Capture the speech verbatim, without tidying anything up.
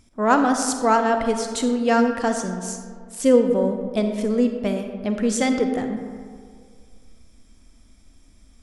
Aramis brought up his two young cousins, Silvio and Felipe, and presented them.